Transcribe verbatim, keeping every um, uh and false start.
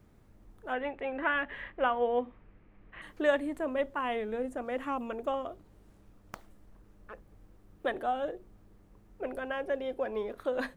แล้วจริงๆถ้าเราเลือกที่จะไม่ไปหรือเลือกที่จะไม่ทำมันก็มันก็มันก็น่าจะดีกว่านี้คือ